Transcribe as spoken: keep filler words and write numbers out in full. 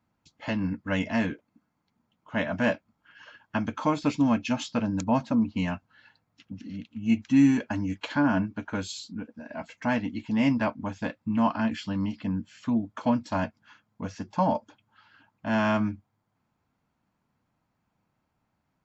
pin right out quite a bit. And because there's no adjuster in the bottom here, you do, and you can, because I've tried it, you can end up with it not actually making full contact with the top. Um,